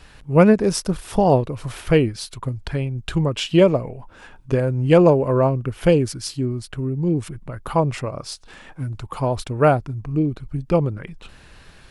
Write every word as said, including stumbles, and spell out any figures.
When it is the fault of a face to contain too much yellow, then yellow around the face is used to remove it by contrast and to cause the red and blue to predominate.